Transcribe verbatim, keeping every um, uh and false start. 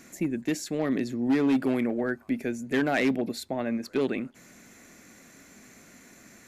see that this swarm is really going to work because they're not able to spawn in this building.